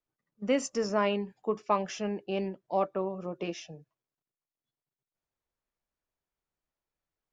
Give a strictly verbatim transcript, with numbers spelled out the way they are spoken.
This design could function in auto-rotation.